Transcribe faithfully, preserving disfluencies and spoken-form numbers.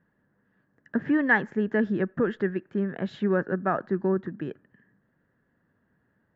A few nights later he approached the victim as she was about to go to bed.